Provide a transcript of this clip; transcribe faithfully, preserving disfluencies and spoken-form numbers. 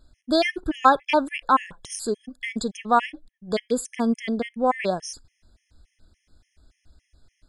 They employed every art to soothe and to divide the discontented warriors.